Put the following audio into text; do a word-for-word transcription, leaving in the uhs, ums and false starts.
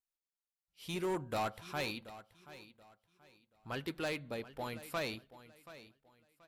hero dot height multiplied by zero point five